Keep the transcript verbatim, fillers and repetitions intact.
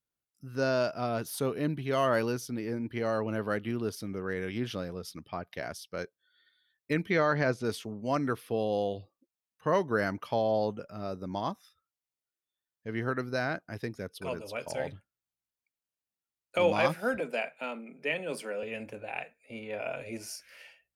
The, uh so NPR, I listen to NPR whenever I do listen to the radio. Usually, I listen to podcasts, but NPR has this wonderful program called, uh, The Moth. Have you heard of that? I think that's what Called the it's what, sorry? called. The Oh, I've Moth? heard of that. Um, Daniel's really into that. He, uh, he's